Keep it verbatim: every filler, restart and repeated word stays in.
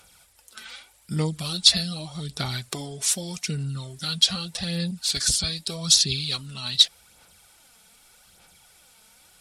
老闆請我去大埔科俊路間餐廳食西多士飲奶茶